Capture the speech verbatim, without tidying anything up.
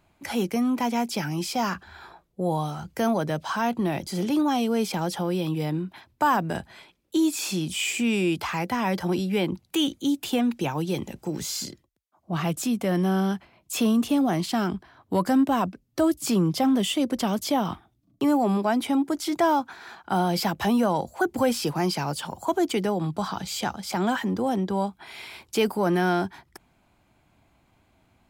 可以跟大家讲一下我跟我的 partner 就是另外一位小丑演员 Bob 一起去台大儿童医院第一天表演的故事。我还记得呢，前一天晚上我跟 Bob 都紧张的睡不着觉，因为我们完全不知道呃，小朋友会不会喜欢小丑，会不会觉得我们不好笑，想了很多很多。结果呢